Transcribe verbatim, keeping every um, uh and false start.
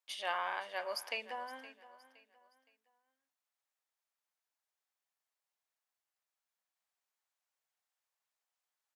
Já, já gostei da.